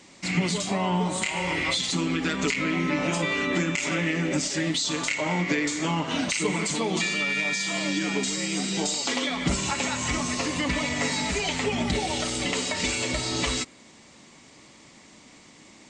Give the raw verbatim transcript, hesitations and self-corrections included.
Was wrong. She told me that the radio been playing the same shit all day long. So I told her that I should be ever waiting for. Yo, I got something you've been waiting for.